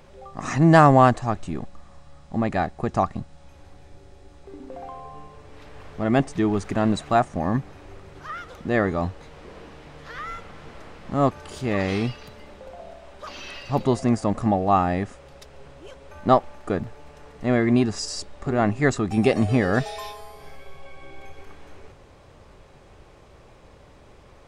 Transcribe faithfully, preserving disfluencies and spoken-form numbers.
I now want to talk to you. Oh my god, quit talking. What I meant to do was get on this platform. There we go. Okay. Hope those things don't come alive. Nope, good. Anyway, we need to put it on here so we can get in here.